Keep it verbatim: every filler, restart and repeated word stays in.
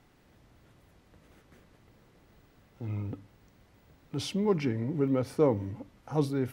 And the smudging with my thumb has the